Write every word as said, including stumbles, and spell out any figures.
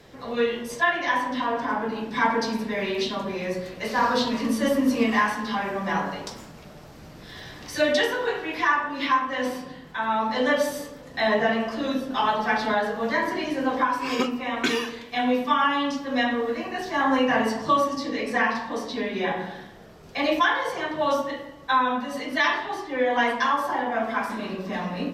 When studying asymptotic property, properties of variational behaviors, establishing consistency and asymptotic normality. So just a quick recap, we have this um, ellipse uh, that includes all the factorizable densities in the approximating family, and we find the member within this family that is closest to the exact posterior. And in finite samples, um, this exact posterior lies outside of our approximating family.